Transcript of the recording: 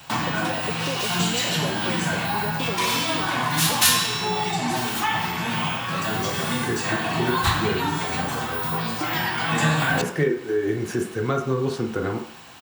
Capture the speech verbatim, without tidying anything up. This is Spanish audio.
O sea, es que es una realmente, y ya se lo veo. Es que eh, en sistemas nuevos tenemos,